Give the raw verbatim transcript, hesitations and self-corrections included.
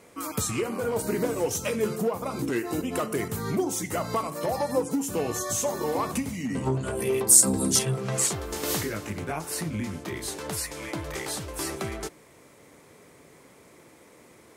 Siempre los primeros en el cuadrante. Ubícate. Música para todos los gustos. Solo aquí. Monolith Solutions. Creatividad sin límites. Sin límites.